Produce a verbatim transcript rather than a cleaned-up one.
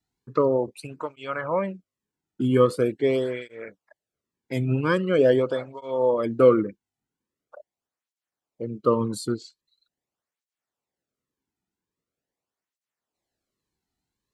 cinco millones hoy y yo sé que en un año ya yo tengo el doble. Entonces,